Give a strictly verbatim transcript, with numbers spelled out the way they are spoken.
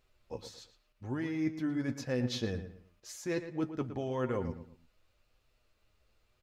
Breathe through the tension. Sit with the boredom.